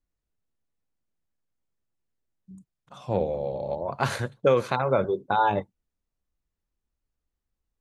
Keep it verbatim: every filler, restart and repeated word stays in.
โหตรงข้ามกับทิศใต้